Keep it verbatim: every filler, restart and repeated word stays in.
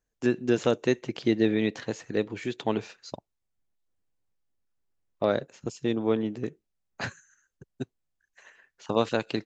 de, de sa tête et qui est devenu très célèbre juste en le faisant. Ouais, ça c'est une bonne idée. Ça va faire quelque